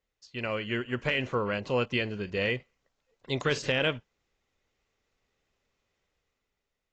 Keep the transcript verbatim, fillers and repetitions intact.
you know, you're you're paying for a rental at the end of the day. And Chris Tanev,